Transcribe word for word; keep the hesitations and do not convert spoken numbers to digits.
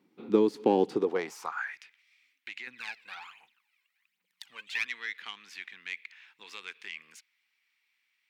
those fall to the wayside. Begin that now. When January comes, you can make those other things